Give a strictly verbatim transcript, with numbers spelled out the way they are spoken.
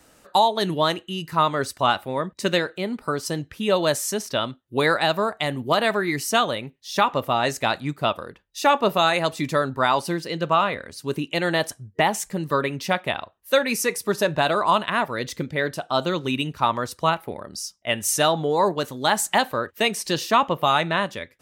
all-in-one e-commerce platform to their in-person P O S system, wherever and whatever you're selling, Shopify's got you covered. Shopify helps you turn browsers into buyers with the internet's best converting checkout, thirty-six percent better on average compared to other leading commerce platforms. And sell more with less effort thanks to Shopify Magic,